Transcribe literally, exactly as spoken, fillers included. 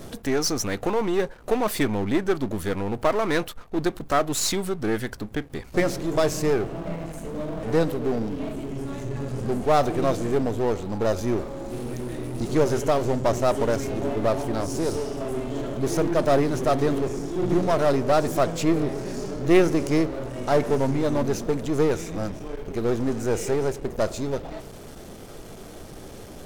certezas na economia, como afirma o líder do governo no parlamento, o deputado Silvio Drevek, do P P. Penso que vai ser, dentro de um, de um quadro que nós vivemos hoje no Brasil, e que os estados vão passar por essas dificuldades financeiras, o Santa Catarina está dentro de uma realidade factível, desde que a economia não despenque de vez, né? Porque em dois mil e dezesseis a expectativa